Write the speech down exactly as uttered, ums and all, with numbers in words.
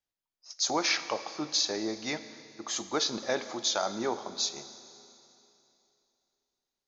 Tettwaceqqeq tuddsa-agi deg useggas n alef u tesεemya u xemsin.